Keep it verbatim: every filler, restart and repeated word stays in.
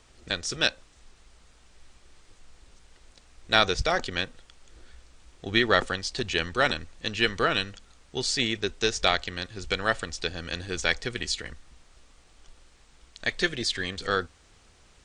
and submit. Now this document will be referenced to Jim Brennan, and Jim Brennan will see that this document has been referenced to him in his activity stream. Activity streams are